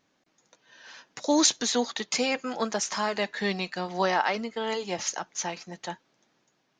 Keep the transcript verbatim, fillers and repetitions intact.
Bruce besuchte Theben und das Tal der Könige, wo er einige Reliefs abzeichnete.